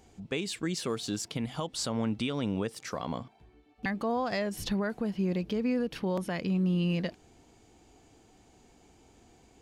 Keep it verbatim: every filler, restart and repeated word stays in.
Base resources can help someone dealing with trauma. Our goal is to work with you to give you the tools that you need